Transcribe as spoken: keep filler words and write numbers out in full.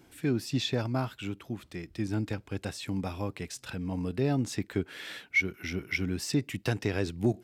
fait aussi, cher Marc, je trouve tes, tes interprétations baroques extrêmement modernes, c'est que, je, je, je le sais, tu t'intéresses beaucoup